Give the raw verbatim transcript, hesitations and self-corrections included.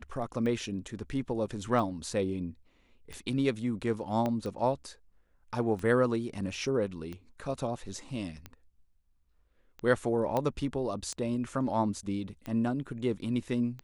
proclamation to the people of his realm, saying, If any of you give alms of aught, I will verily and assuredly cut off his hand. Wherefore all the people abstained from almsdeed, and none could give anything